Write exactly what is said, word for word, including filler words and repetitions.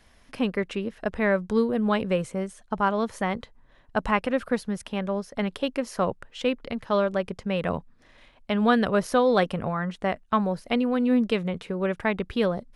handkerchief, a pair of blue and white vases, a bottle of scent, a packet of Christmas candles, and a cake of soap, shaped and colored like a tomato, and one that was so like an orange that almost anyone you had given it to would have tried to peel it.